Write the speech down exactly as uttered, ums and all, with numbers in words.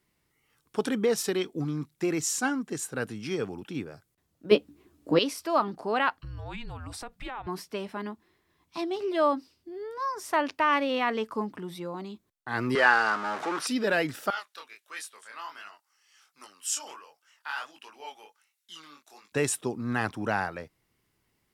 Potrebbe essere un'interessante strategia evolutiva. Beh, questo ancora noi non lo sappiamo, Stefano. È meglio non saltare alle conclusioni. Andiamo, considera il fatto che questo fenomeno non solo ha avuto luogo in un contesto naturale,